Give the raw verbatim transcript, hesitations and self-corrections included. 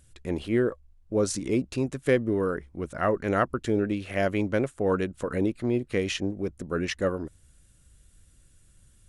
And here was the eighteenth of February without an opportunity having been afforded for any communication with the British government.